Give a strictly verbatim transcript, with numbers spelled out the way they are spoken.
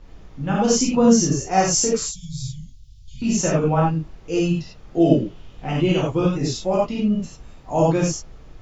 Number sequence is S six two zero three seven one eight zero and date of birth is fourteenth August